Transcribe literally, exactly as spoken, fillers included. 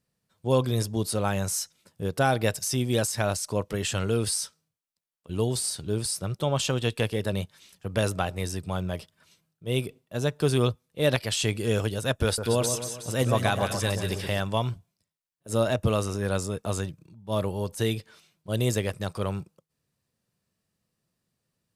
Walgreens Boots Alliance, Target, C V S Health Corporation, Lowe's, Lowe's, Lowe's, nem tudom azt sem, hogy hogy kell kéteni, és a Best Buy-t nézzük majd meg. Még ezek közül érdekesség, hogy az Apple Store az egymagában a tizenegyedik helyen van. Ez az Apple az azért az, az egy baró cég, majd nézegetni akarom